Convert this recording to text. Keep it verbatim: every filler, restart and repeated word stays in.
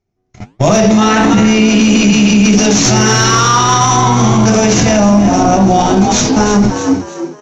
What might be the sound of a shell I once found?